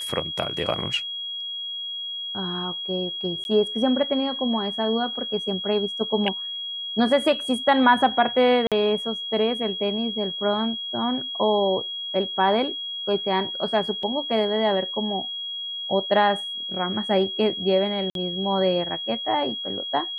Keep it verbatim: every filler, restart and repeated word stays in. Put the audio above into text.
frontal, digamos. Ah, okey, okey. Sí, es que siempre he tenido como esa duda porque siempre he visto como no sé si existan más aparte de esos tres, el tenis, el frontón o el pádel, que sean o sea, supongo que debe de haber como otras ramas ahí que lleven el mismo de raqueta y pelota,